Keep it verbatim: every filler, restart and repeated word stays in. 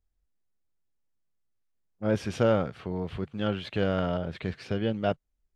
Ouais, c'est ça. Faut, faut tenir jusqu'à jusqu'à ce que ça vienne. Mais